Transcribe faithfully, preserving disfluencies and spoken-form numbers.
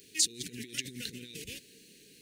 So there's going to be a drone coming out.